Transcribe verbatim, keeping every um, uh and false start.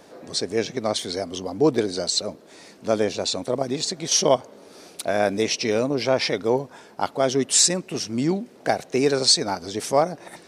Você veja que nós fizemos uma modernização da legislação trabalhista que só eh, neste ano já chegou a quase oitocentos mil carteiras assinadas, de fora